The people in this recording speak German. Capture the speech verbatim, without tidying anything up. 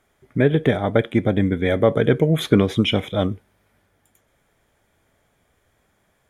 Meldet der Arbeitgeber den Bewerber bei der Berufsgenossenschaft an.